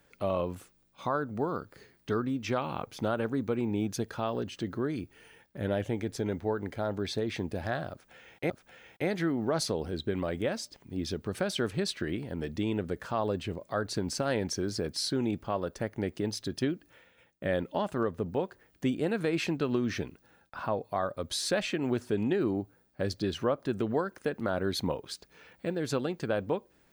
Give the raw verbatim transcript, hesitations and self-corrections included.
of hard work, dirty jobs. Not everybody needs a college degree. And I think it's an important conversation to have. Andrew Russell has been my guest. He's a professor of history and the dean of the College of Arts and Sciences at SUNY Polytechnic Institute and author of the book, The Innovation Delusion, How Our Obsession with the New Has Disrupted the Work That Matters Most. And there's a link to that book